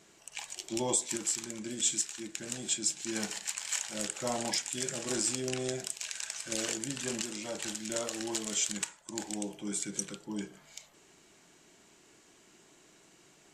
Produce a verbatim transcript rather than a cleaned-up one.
плоские, цилиндрические, конические, камушки абразивные. Видим держатель для войлочных кругов, то есть это такой